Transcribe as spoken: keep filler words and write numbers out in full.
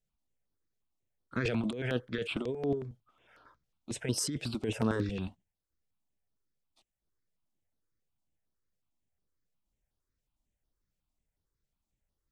Ah, já mudou, já, já tirou os princípios do personagem, né?